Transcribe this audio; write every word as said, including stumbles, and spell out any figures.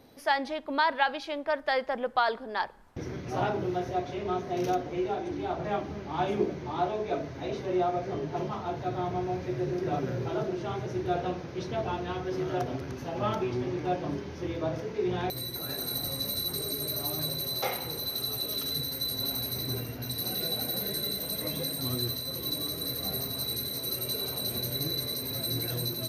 సంజయ్ కుమార్, రవిశంకర్ తదితరులు పాల్గొన్నారు. ఆయు ఆరోగ్యం ఐశ్వర్యావతం ధర్మ అర్థకామం సిద్ధిర్థం ఫల పురుషాంత సిద్ధార్థం ఇష్ట కామ్యార్థ సిద్ధార్థం సర్వాభీష్ట సిద్ధార్థం శ్రీ వరసిద్ధి వినాయక